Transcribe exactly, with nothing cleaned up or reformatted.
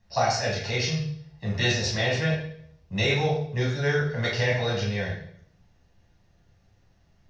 class education, and business management, naval, nuclear, and mechanical engineering.